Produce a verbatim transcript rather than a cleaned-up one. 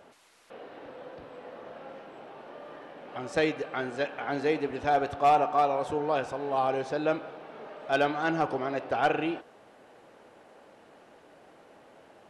عن زيد عن زيد بن ثابت قال قال رسول الله صلى الله عليه وسلم: ألم أنهكم عن التعري